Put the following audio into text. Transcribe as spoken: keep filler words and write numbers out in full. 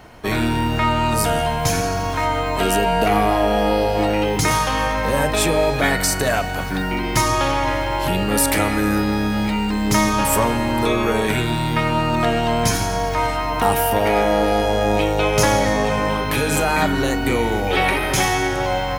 There's a dog at your back step. He must come in from the rain. I fall 'cause I've let go.